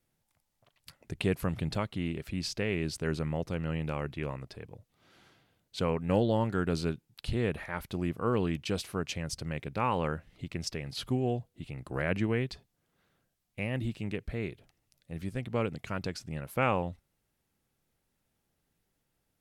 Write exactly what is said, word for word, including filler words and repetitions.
the kid from Kentucky, if he stays, there's a multi-million dollar deal on the table. So no longer does a kid have to leave early just for a chance to make a dollar. He can stay in school, he can graduate, and he can get paid. And if you think about it in the context of the N F L,